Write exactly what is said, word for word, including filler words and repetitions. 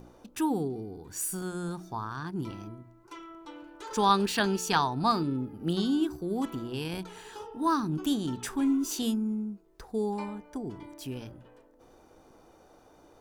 祝思华年。庄生晓梦迷蝴蝶，望帝春心托杜鹃。